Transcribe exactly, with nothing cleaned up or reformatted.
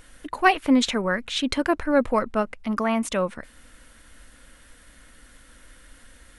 Quite finished her work, she took up her report book and glanced over.